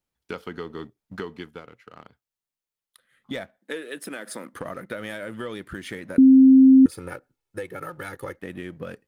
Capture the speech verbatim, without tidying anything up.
definitely go go go give that a try. Yeah, it, it's an excellent product. I mean, I, I really appreciate that and that they got our back like they do, but